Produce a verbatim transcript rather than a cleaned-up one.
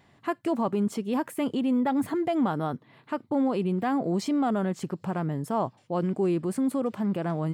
학교 법인 측이 학생 일 인당 삼백만 원, 학부모 일 인당 오십만 원을 지급하라면서 원고 일부 승소로 판결한 원